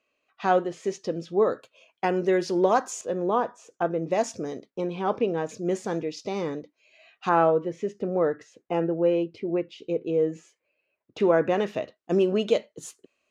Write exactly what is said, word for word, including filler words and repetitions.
how the systems work. And there's lots and lots of investment in helping us misunderstand how the system works and the way to which it is to our benefit. I mean, we get